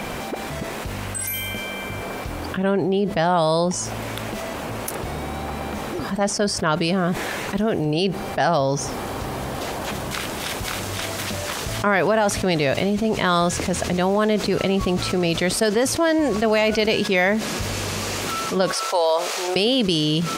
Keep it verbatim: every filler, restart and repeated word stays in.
I don't need bells. Oh, that's so snobby, huh? I don't need bells. All right, what else can we do? Anything else? Because I don't want to do anything too major. So this one, the way I did it here, looks cool. Maybe